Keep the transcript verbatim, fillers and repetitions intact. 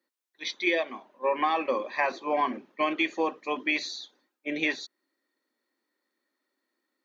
Cristiano Ronaldo has won twenty-four trophies in his